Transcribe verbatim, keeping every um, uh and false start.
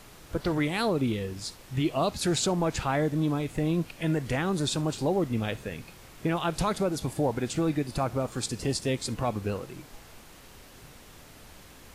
But the reality is, the ups are so much higher than you might think, and the downs are so much lower than you might think. You know, I've talked about this before, but it's really good to talk about for statistics and probability.